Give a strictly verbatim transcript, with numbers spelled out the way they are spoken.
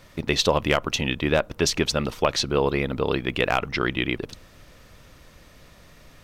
They still have the opportunity to do that, but this gives them the flexibility and ability to get out of jury duty.